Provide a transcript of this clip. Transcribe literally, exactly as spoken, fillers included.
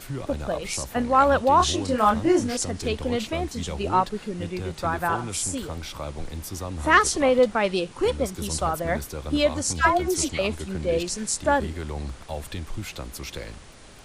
the place, and while at Washington on business had taken advantage of the opportunity to drive out and see it. Fascinated by the equipment he saw there, he had decided to stay a few days and study.